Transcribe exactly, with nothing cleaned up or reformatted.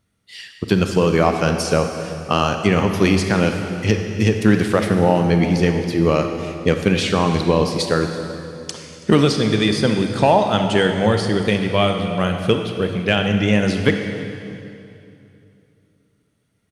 within the flow of the offense. So, uh, you know, hopefully he's kind of hit hit through the freshman wall, and maybe he's able to, uh, you know, finish strong as well as he started. You're listening to the Assembly Call. I'm Jared Morris here with Andy Bottoms and Ryan Phillips, breaking down Indiana's victory